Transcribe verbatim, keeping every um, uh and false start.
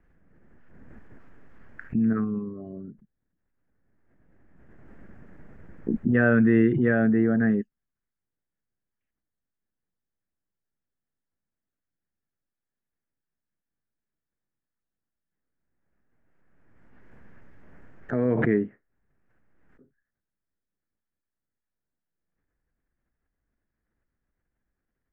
No. ¿Y a dónde, y a dónde iban a ir? Ok.